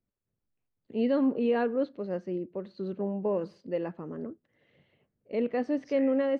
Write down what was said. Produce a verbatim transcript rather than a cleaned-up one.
Y, Don, y Albus, pues así, por sus rumbos de la fama, ¿no? El caso es que en una de